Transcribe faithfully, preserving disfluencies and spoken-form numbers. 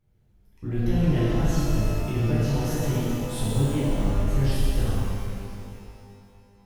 Le terminal principal et le bâtiment satellite sont reliés par un passage souterrain.